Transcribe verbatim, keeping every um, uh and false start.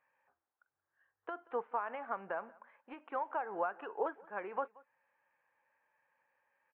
तो तूफान हमदम ये क्यों कर हुआ कि उस घड़ी वो